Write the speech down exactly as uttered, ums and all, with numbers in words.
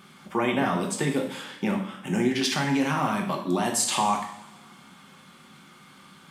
Right now, let's take a, you know, I know you're just trying to get high, but let's talk